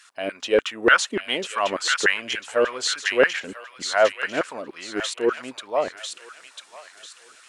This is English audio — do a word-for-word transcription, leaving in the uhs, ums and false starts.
And yet you rescued me from a strange and perilous situation. You have benevolently restored me to life.